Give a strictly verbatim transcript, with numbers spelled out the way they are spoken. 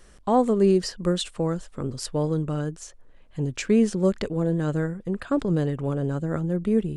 All the leaves burst forth from the swollen buds, and the trees looked at one another and complimented one another on their beauty.